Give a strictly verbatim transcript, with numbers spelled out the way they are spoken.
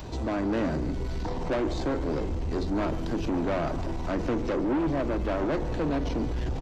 by man quite certainly is not touching God. I think that we have a direct connection